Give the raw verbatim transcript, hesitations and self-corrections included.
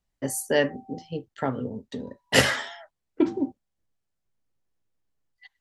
said he probably won't do it.